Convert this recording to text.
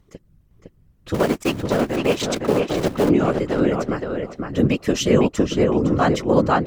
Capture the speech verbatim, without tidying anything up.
Tuvalete gideceğim, beş çıkıyor, dönüyor dedi öğretmen. öğretmen. Dün bir köşeye oturdu, burnundan çikolatadan